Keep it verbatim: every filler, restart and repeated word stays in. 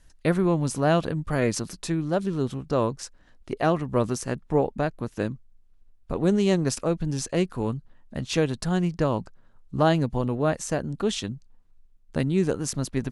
Everyone was loud in praise of the two lovely little dogs the elder brothers had brought back with them. But when the youngest opened his acorn and showed a tiny dog lying upon a white satin cushion, they knew that this must be the